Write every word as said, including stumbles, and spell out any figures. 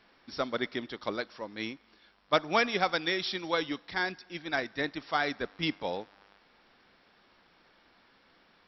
somebody came to collect from me. But when you have a nation where you can't even identify the people,